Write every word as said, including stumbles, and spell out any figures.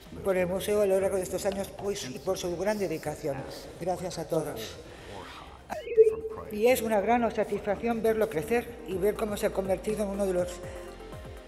por el museo a lo largo de estos años pues, y por su gran dedicación. Gracias a todos. Y es una gran satisfacción verlo crecer y ver cómo se ha convertido en uno de los